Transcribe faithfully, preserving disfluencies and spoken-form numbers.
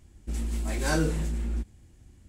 Final.